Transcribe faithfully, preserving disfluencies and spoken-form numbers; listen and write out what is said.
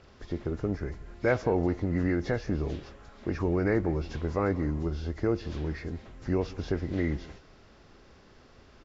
particular country. Therefore, we can give you the test results, which will enable us to provide you with a security solution for your specific needs.